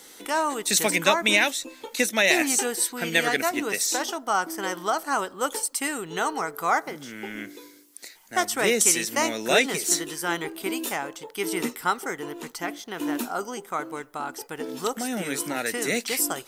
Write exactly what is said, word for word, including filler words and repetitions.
Go. It's just fucking dump me out? Kiss my ass. There you go, sweetie. I'm never gonna forget this. I got you a special box, and I love how it looks, too. No more garbage. Mm. That's right, this Kitty. Is Thank more goodness like it. for the designer kitty couch. It gives you the comfort and the protection of that ugly cardboard box, but it looks My beautiful, owner's not a too, dick. Just like